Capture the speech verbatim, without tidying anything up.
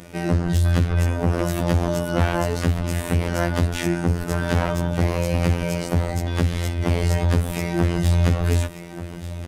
You sleep through the full of lies, and you feel like the truth when I'm amazed and isn't confused.